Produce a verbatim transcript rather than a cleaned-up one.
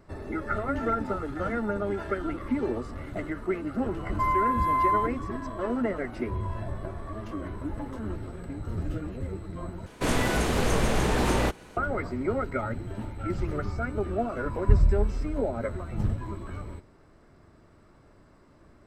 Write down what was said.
Your car runs on environmentally friendly fuels, and your green home conserves and generates its own energy. Flowers in your garden using recycled water or distilled seawater.